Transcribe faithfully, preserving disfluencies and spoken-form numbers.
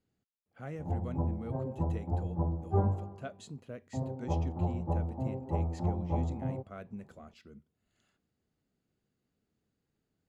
Hi everyone and welcome to Tech Talk, the home for tips and tricks to boost your creativity and tech skills using iPad in the classroom.